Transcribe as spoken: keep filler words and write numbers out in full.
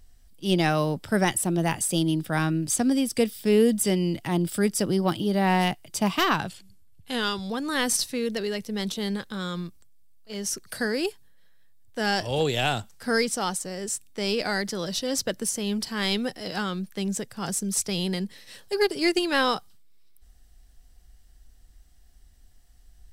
you know, prevent some of that staining from some of these good foods and, and fruits that we want you to, to have. Um, one last food that we like to mention um, is curry. The oh yeah, curry sauces, they are delicious, but at the same time, um, things that cause some stain. And like you're thinking about